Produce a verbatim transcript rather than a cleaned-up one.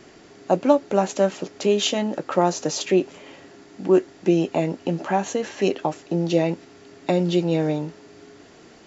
A blockbuster flotation across the street would be an impressive feat of ingen- engineering.